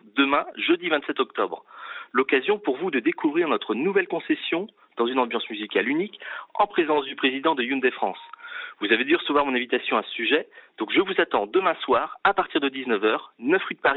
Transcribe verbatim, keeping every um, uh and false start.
Demain, jeudi vingt-sept octobre, l'occasion pour vous de découvrir notre nouvelle concession dans une ambiance musicale unique en présence du président de Hyundai France. Vous avez dû recevoir mon invitation à ce sujet, donc je vous attends demain soir à partir de dix-neuf heures, neuf rue de Paris.